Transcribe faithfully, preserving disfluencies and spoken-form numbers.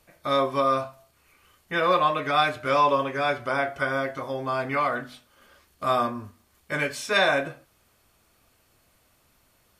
of, uh, you know, and on the guy's belt, on the guy's backpack, the whole nine yards. Um, and it said,